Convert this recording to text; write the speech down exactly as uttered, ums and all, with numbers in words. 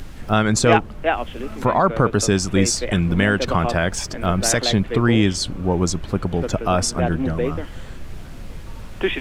Um, and so, yeah, yeah, absolutely. For our purposes, at least in the marriage context, um, Section three is what was applicable to us under DOMA.